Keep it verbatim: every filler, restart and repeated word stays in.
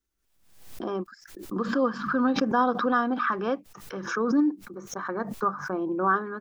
آآ بُص بُص هو السوبر ماركت ده على طول عامل حاجات فروزن بس حاجات تحفة، يعني اللي هو عامل